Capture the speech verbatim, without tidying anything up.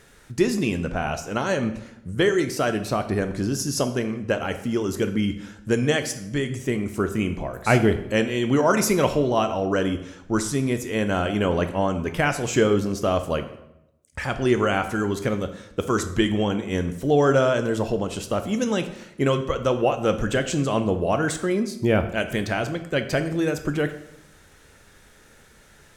Disney in the past, and I am very excited to talk to him because this is something that I feel is going to be the next big thing for theme parks. I agree, and, and we're already seeing it a whole lot already. We're seeing it in, uh, you know, like on the castle shows and stuff. Like Happily Ever After was kind of the, the first big one in Florida, and there's a whole bunch of stuff. Even like, you know, the the projections on the water screens. Yeah. At Fantasmic, like technically that's project.